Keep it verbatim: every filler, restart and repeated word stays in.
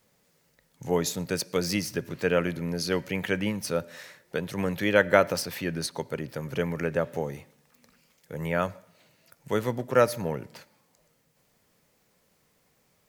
Voi sunteți păziți de puterea lui Dumnezeu prin credință pentru mântuirea gata să fie descoperită în vremurile de apoi. În ea, voi vă bucurați mult.